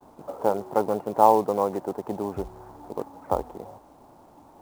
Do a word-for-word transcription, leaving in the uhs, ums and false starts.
Ten fragment metalu do nogi to taki duży. Taki.